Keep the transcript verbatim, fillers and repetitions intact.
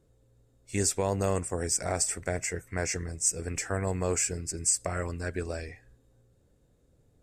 He is well known for his astrometric measurements of internal motions in spiral nebulae.